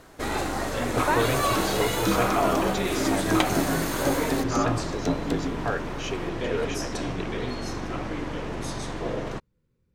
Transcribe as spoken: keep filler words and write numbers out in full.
And according to the social psychologist Simon Kuhn, cynicism plays a part in shaping Jewish identity.